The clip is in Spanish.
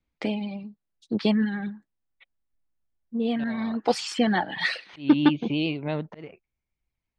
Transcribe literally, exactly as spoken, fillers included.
Te bien bien No, posicionada. sí, sí, me gustaría.